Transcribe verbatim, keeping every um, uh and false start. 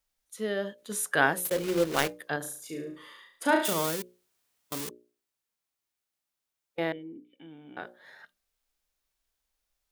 to discuss that he would like us to touch on. Um, and uh,